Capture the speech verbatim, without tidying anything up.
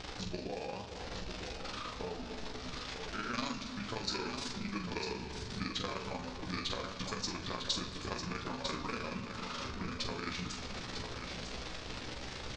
blah. Um, and because of even the, the attack on the attack, defensive attacks that Kazimeka Iran retaliation.